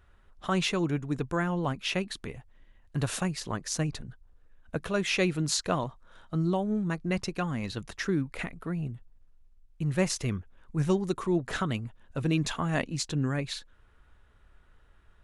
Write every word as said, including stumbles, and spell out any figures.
high-shouldered with a brow like Shakespeare and a face like Satan, a close-shaven skull and long magnetic eyes of the true cat green. Invest him with all the cruel cunning of an entire Eastern race.